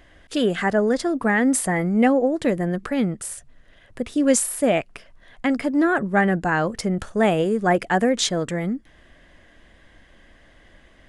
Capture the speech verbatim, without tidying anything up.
He had a little grandson no older than the prince, but he was sick and could not run about and play like other children.